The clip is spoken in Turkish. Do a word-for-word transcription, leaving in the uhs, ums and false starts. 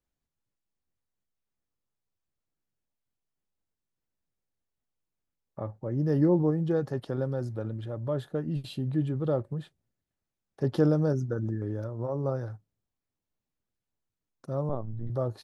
Bak, bak yine yol boyunca tekerleme ezberlemiş. Ha, başka işi gücü bırakmış. Tekerleme ezberliyor ya. Vallahi ya. Tamam. Bak